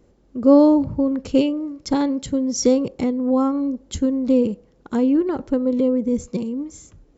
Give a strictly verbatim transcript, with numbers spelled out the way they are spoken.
Goh Hood Keng, Chan Chun Sing and Wang Chunde Are YOU not familiar with These Names